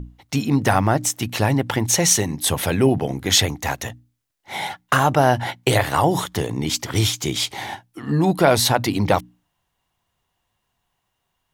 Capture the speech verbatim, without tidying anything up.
die ihm damals die kleine Prinzessin zur Verlobung geschenkt hatte. Aber er rauchte nicht richtig. Lukas hatte ihm da